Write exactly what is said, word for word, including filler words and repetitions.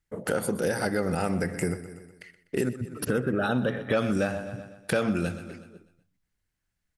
ممكن اخد اي حاجة من عندك كده. ايه المسلسلات اللي عندك كاملة؟ كاملة.